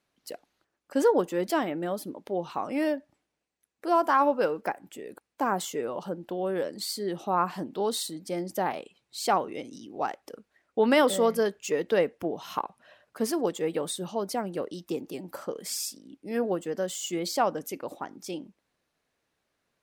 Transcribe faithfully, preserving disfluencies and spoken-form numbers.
这样。可是我觉得这样也没有什么不好，因为不知道大家会不会有感觉，大学有很多人是花很多时间在校园以外的。我没有说这绝对不好，可是我觉得有时候这样有一点点可惜，因为我觉得学校的这个环境